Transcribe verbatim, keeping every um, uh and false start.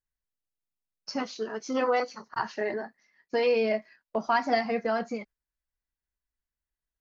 确实，其实我也挺怕水的，所以我滑起来还是比较紧